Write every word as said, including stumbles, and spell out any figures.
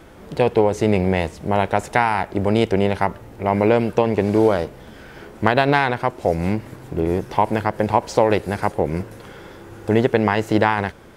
เจ้าตัว ซี หนึ่ง Match Madagascar Ebony ตัวนี้นะครับเรามาเริ่มต้นกันด้วยไม้ด้านหน้านะครับผมหรือท็อปนะครับเป็นท็อป Solid นะครับผมตัวนี้จะเป็นไม้ซีด้านะ